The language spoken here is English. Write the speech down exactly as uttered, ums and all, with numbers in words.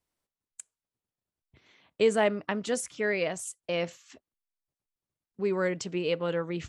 is I'm I'm just curious if we were to be able to re-